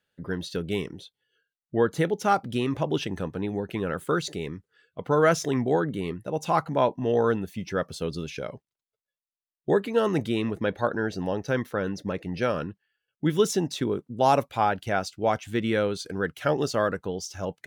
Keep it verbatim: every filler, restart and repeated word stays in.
Grimsteel Games. We're a tabletop game publishing company working on our first game, a pro wrestling board game that I'll talk about more in the future episodes of the show. Working on the game with my partners and longtime friends, Mike and John, we've listened to a lot of podcasts, watched videos, and read countless articles to help